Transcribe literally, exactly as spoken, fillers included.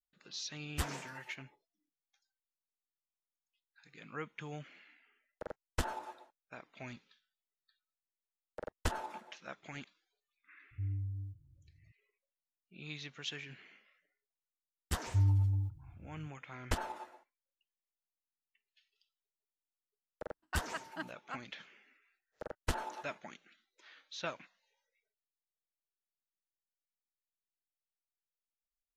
the same direction. Again, rope tool. That point. Up to that point. Easy precision. One more time. That point. That point. So,